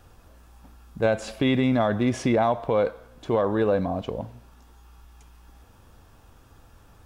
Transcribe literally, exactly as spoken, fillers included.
that's feeding our D C output to our relay module.